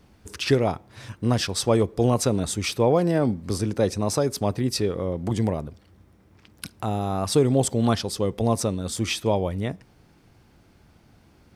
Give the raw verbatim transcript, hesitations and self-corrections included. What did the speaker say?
вчера начал свое полноценное существование. Залетайте на сайт, смотрите, будем рады. Sorry Moscow начал свое полноценное существование.